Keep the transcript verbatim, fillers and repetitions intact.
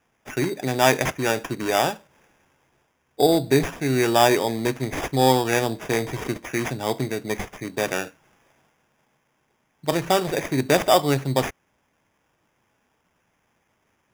tree and a night F B I P D R, all basically rely on making small random changes to trees and helping that make the tree better. What I found was actually the best algorithm was